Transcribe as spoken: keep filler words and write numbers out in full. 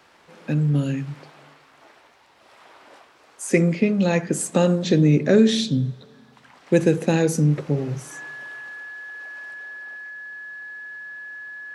and mind, sinking like a sponge in the ocean with a thousand pores.